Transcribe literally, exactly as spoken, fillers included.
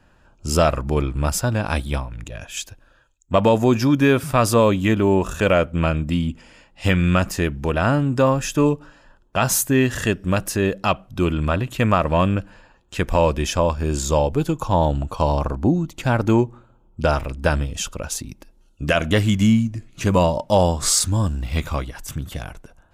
ضرب المثل ایام گشت و با وجود فضایل و خردمندی همت بلند داشت و قصد خدمت عبدالملک مروان که پادشاه ضابط و کامکار بود کرد و در دمشق رسید. درگهی دید که با آسمان حکایت می کرد.